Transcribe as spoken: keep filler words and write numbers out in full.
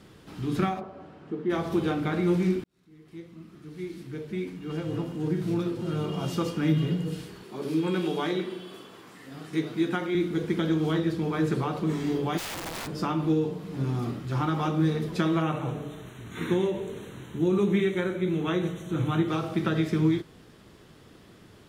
दूसरा, क्योंकि आपको जानकारी होगी, एक जो कि व्यक्ति जो है वो भी पूर्ण आश्वस्त नहीं थे और उन्होंने मोबाइल, एक ये था कि व्यक्ति का जो मोबाइल, जिस मोबाइल से बात हुई, वो मोबाइल शाम को जहानाबाद में चल रहा था, तो वो लोग भी ये कह रहे थे कि मोबाइल हमारी बात पिताजी से हुई।